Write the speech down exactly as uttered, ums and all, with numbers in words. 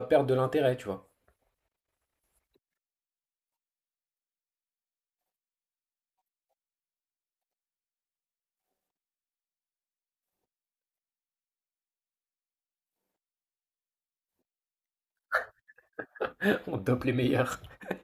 perdre de l'intérêt, tu vois. On dope les meilleurs.